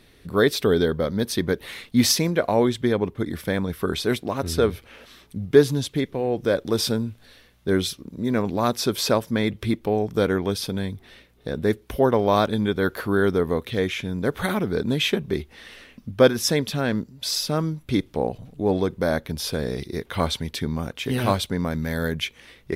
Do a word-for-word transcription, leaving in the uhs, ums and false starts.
Great story there about Mitzi, but you seem to always be able to put your family first. There's lots mm-hmm. of business people that listen. There's, you know, lots of self-made people that are listening. They've poured a lot into their career, their vocation. They're proud of it, and they should be. But at the same time, some people will look back and say, it cost me too much. It yeah. cost me my marriage. It